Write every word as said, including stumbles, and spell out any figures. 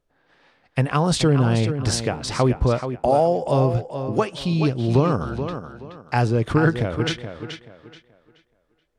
And Alistair and, and I discussed how he put how he all, all of, of what he, what he learned, learned as a career, as a coach, career coach